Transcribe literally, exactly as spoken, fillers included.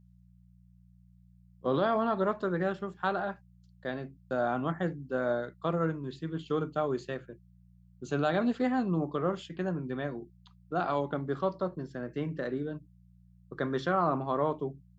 والله وانا جربت قبل كده اشوف حلقه، كانت آه، عن واحد آه، قرر انه يسيب الشغل بتاعه ويسافر. بس اللي عجبني فيها انه ما قررش كده من دماغه، لا هو كان بيخطط من سنتين تقريبا، وكان بيشتغل على مهاراته،